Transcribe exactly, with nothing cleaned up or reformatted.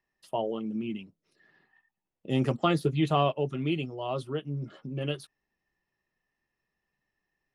following the meeting. In compliance with Utah open meeting laws, written minutes